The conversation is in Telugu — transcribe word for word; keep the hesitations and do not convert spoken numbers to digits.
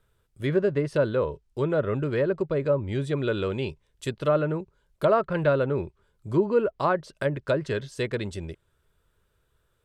వివిధ దేశాల్లో ఉన్న రెండు వేలకు పైగా మ్యూజియంలలోని చిత్రాలను, కళాఖండాలను గూగుల్ ఆర్ట్స్ అండ్ కల్చర్ సేకరించింది.